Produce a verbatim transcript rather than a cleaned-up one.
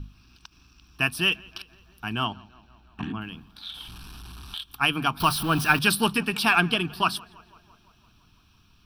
That's it. I know. I'm learning. I even got plus ones. I just looked at the chat. I'm getting plus